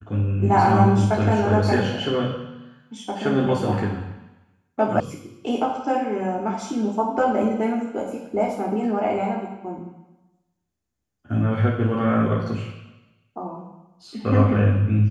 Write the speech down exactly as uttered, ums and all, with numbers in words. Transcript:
يكون لا انا مثلا مش فاكره مختلف ان شوية، انا بس هي ش- كان شبه مش فاكره شبه ان انا البصل كده. طب بس ايه اكتر محشي مفضل؟ لان دايما بيبقى فيه خلاف ما بين ورق العنب والكرنب. أنا بحب الورق العنب أكتر اه. الصراحة يعني.